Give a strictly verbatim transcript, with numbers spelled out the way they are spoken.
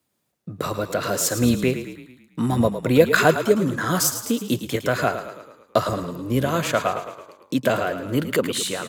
भवतः समीपे मम प्रियखाद्यं नास्ति इत्यतः अहं निराशः इतः निर्गमिष्यामि।